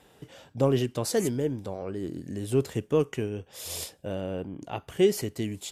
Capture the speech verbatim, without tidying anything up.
dans l'Égypte ancienne et même dans les, les autres époques euh, euh, après, c'était utilisé